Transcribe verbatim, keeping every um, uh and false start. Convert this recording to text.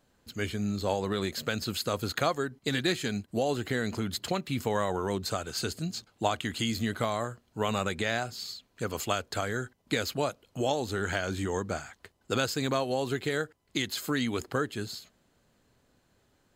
Transmissions, all the really expensive stuff is covered. In addition, Walser Care includes twenty-four hour roadside assistance. Lock your keys in your car, run out of gas, you have a flat tire. Guess what? Walser has your back. The best thing about Walser Care? It's free with purchase.